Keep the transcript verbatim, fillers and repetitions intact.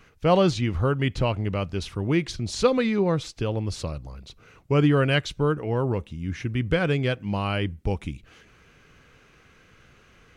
Fellas, you've heard me talking about this for weeks, and some of you are still on the sidelines. Whether you're an expert or a rookie, you should be betting at MyBookie.